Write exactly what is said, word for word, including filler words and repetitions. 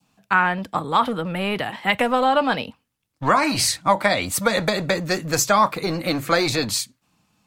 And a lot of them made a heck of a lot of money. Right, okay. But, but, but the, the stock in, inflated